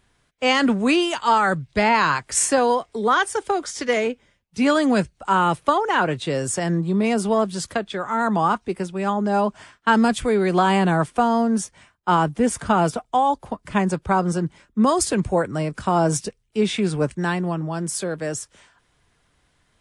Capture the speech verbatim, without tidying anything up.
And we are back. So lots of folks today dealing with uh, phone outages, and you may as well have just cut your arm off because we all know how much we rely on our phones. Uh, this caused all qu- kinds of problems, and most importantly, it caused issues with nine one one service.